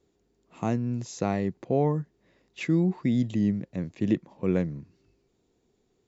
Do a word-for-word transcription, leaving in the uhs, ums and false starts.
Han Sai Por Choo Hwee Lim and Philip Hoalim